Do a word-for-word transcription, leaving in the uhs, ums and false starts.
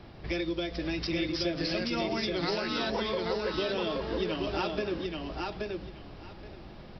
I got to go back to nineteen eighty-seven. Some of y'all weren't even born yet, but uh, you know, I've been a, you know, I've been a.